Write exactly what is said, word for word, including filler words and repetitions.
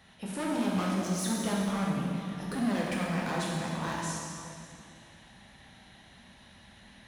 If Ferdinand Martins had swooped down upon me, I could not have torn my eyes from my glass.